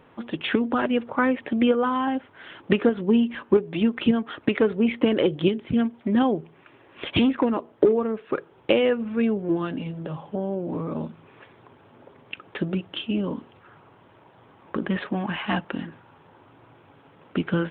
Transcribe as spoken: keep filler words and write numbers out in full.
the true body of Christ to be alive because we rebuke him, because we stand against him? No. He's going to order for everyone in the whole world to be killed. But this won't happen because